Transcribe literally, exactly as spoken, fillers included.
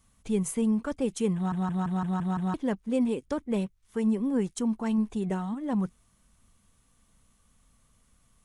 Thiền sinh có thể chuyển hòa hòa hòa hòa hòa hòa hòa thiết lập liên hệ tốt đẹp với những người chung quanh thì đó là một